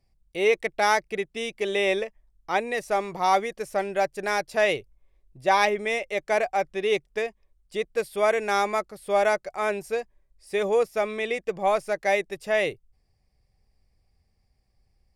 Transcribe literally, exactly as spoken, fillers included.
एक टा कृतिक लेल अन्य सम्भावित संरचना छै, जाहिमे एकर अतिरिक्त चित्तस्वर नामक स्वरक अंश सेहो सम्मिलित भऽ सकैत छै।